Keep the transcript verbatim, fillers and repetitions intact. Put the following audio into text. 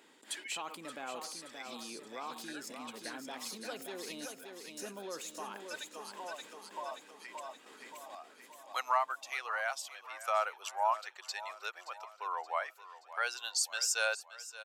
talking about the Rockies and the Diamondbacks. Seems like they're in similar spots. When Robert Taylor asked him if he thought it was wrong to continue living with the plural wife, President Smith said,